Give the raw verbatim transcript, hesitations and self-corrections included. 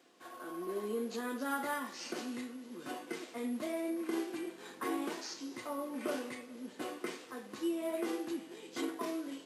A million times I've asked you, and then I asked you over again. You only